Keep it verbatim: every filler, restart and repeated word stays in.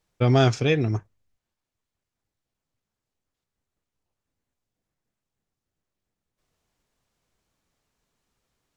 Lo vamos a freír nomás.